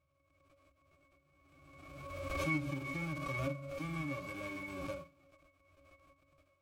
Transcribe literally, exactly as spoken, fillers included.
Su instrucción escolar tiene la de la libertad.